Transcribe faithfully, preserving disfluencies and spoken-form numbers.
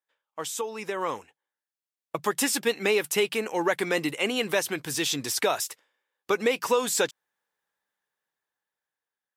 are solely their own. A participant may have taken or recommended any investment position discussed, but may close such